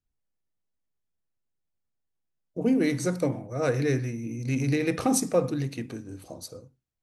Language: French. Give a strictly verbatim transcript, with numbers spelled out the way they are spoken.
Oui, oui, exactement. Voilà, il est, il est- il est- il est principal de l'équipe de France.